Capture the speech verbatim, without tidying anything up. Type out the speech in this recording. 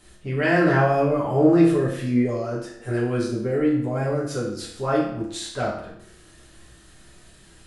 He ran, however, only for a few yards, and it was the very violence of his flight which stopped him.